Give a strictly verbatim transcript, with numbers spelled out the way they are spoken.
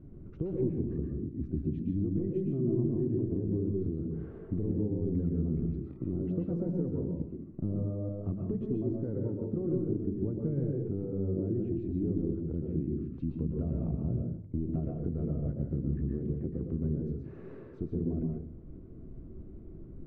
Что, в общем-то, эстетически безупречно, но, видимо, требует другого взгляда на жизнь. Что касается рыбалки. Обычно морская рыбалка троллингом предполагает наличие серьезных трофеев типа дорадо, не тарка дорадо, о которой мы уже говорили, который продается в супермаркете.